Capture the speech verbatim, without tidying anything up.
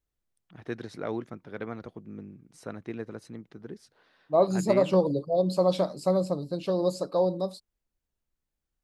هتدرس الاول، فانت غالبا هتاخد من سنتين لثلاث سنين بتدرس. أنا قصدي سنة بعدين شغل، فاهم؟ سنة ش... سنة سنتين شغل بس أكون نفسي.